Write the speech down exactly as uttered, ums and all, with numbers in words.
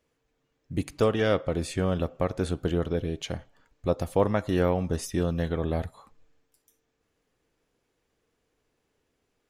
Victoria apareció en la parte superior derecha, plataforma que llevaba un vestido negro largo.